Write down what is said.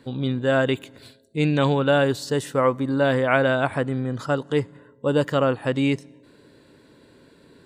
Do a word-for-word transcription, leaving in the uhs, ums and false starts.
من ذلك إنه لا يستشفع بالله على أحد من خلقه. وذكر الحديث